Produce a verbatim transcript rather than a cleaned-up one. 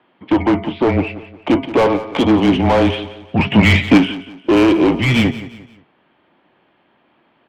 também possamos captar cada vez mais os turistas a, a virem